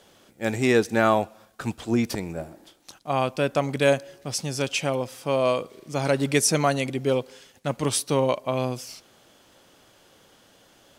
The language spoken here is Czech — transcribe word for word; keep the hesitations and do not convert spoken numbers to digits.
And he is now completing that. A to je tam, kde vlastně začal v zahradě Getsemane, kdy byl naprosto uh,